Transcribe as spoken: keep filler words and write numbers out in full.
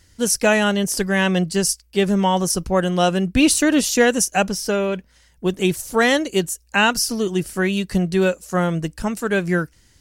this guy on Instagram and just give him all the support and love. And be sure to share this episode with a friend. It's absolutely free. You can do it from the comfort of your